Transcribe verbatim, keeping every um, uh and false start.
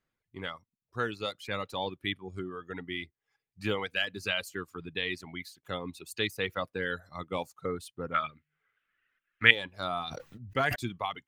you know, prayers up. Shout out to all the people who are going to be dealing with that disaster for the days and weeks to come. So stay safe out there, uh, Gulf Coast. But, um, man, uh, back to the Bobby